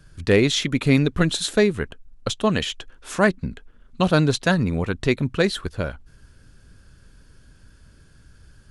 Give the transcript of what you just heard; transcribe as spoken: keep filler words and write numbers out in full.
For days she became the prince's favourite, astonished, frightened, not understanding what had taken place with her.